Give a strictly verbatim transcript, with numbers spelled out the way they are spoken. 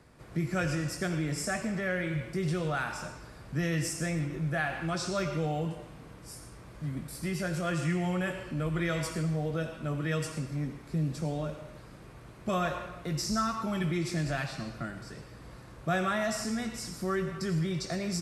because it's going to be a secondary digital asset. This thing that, much like gold, it's decentralized, you own it, nobody else can hold it, nobody else can control it, but it's not going to be a transactional currency. By my estimates, for it to reach any